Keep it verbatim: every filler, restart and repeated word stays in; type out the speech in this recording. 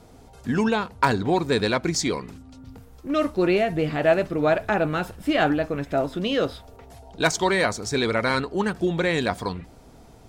Lula al borde de la prisión. Norcorea dejará de probar armas si habla con Estados Unidos. Las Coreas celebrarán una cumbre en la frontera